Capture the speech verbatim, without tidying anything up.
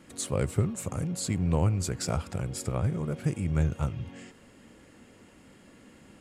zwei fünf eins sieben neun sechs acht eins drei oder per E-Mail an